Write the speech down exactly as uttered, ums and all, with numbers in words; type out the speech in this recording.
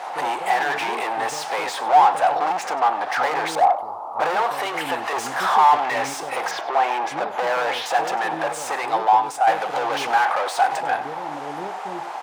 the energy in this space wants, at least among the trader side. But I don't think that this calmness explains the bearish sentiment that's sitting alongside the bullish macro sentiment.